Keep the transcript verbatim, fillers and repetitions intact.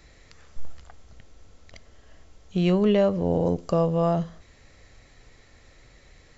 юля волкова